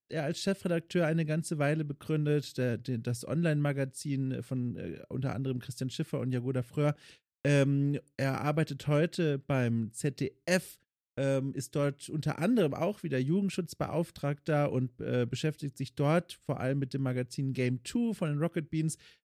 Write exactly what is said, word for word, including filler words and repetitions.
er als Chefredakteur eine ganze Weile begründet, der, der, das Online-Magazin von äh, unter anderem Christian Schiffer und Jagoda Fröhr. Ähm, er arbeitet heute beim Z D F, ähm, ist dort unter anderem auch wieder Jugendschutzbeauftragter und äh, beschäftigt sich dort vor allem mit dem Magazin Game zwei von den Rocket Beans.